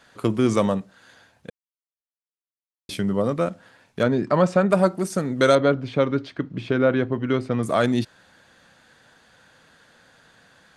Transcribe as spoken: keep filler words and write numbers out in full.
bakıldığı zaman şimdi bana da. Yani ama sen de haklısın. Beraber dışarıda çıkıp bir şeyler yapabiliyorsanız aynı iş